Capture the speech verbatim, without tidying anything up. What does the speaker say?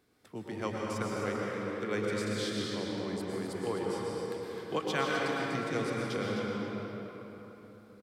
We'll be helping celebrate the latest issue of Boys, Boys, Boys. Watch out for different details in the church.